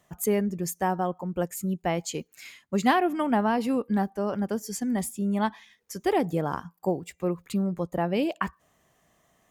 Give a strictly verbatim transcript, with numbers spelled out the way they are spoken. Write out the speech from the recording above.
pacient dostával komplexní péči. Možná rovnou navážu na to, na to, co jsem nastínila, co teda dělá kouč poruch příjmu potravy a